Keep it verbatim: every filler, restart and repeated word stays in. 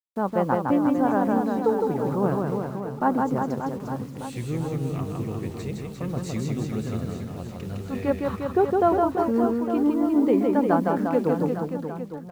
맨 앞에 있는 사람이 수도도 열어요. 빠지지 않아. 지금은 안 그러겠지? 설마 지금도 그러지 않을까 싶긴 한데. 그게 바뀌었다고 듣기는 했는데 일단 나는 그게 너무